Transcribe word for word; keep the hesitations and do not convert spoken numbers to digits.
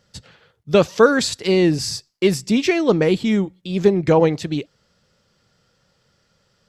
The first is, is D J LeMahieu even going to be